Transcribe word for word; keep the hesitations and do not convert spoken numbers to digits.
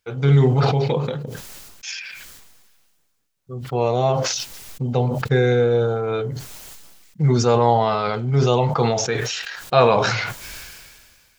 de nouveau. Voilà. Donc, euh, nous allons, euh, nous allons commencer. Alors,